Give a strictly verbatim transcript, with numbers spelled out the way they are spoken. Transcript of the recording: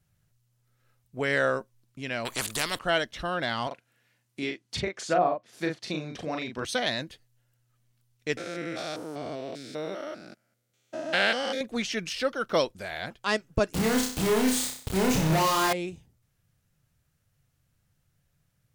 where, you know, if Democratic turnout, it ticks up fifteen, twenty percent, it, uh, I think we should sugarcoat that. I'm, but here's, here's, here's why